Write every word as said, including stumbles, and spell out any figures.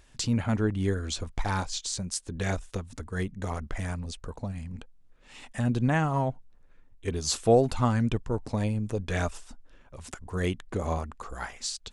Eighteen hundred years have passed since the death of the great god Pan was proclaimed, and now it is full time to proclaim the death of the great God Christ.